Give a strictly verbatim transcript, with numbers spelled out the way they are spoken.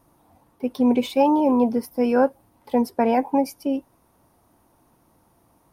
Таким решениям недостает транспарентности.